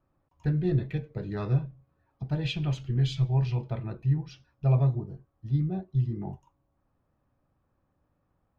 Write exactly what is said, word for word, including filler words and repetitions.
També en aquest període apareixen els primers sabors alternatius de la beguda: llima i llimó.